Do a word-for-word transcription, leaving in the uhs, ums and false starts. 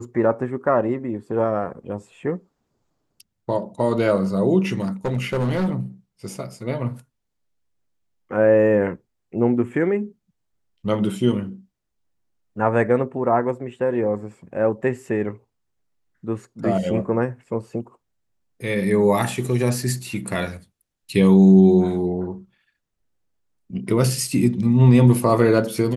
Os Piratas do Caribe, você já, já assistiu? Qual, qual delas? A última? Como que chama mesmo? Você sabe, você lembra? É, o nome do filme? O nome do filme? Navegando por Águas Misteriosas. É o terceiro dos, dos Tá, cinco, eu, né? São cinco. é, eu acho que eu já assisti, cara. Que é o. Eu assisti, não lembro, falar a verdade pra você,